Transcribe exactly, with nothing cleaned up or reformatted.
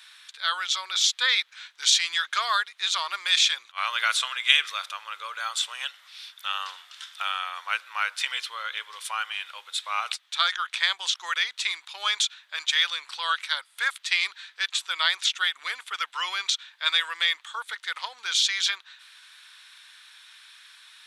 Arizona State. The senior guard is on a mission. I only got so many games left. I'm going to go down swinging. Um, uh, my, my teammates were able to find me in open spots. Tiger Campbell scored eighteen points and Jalen Clark had fifteen. It's the ninth straight win for the Bruins, and they remain perfect at home this season.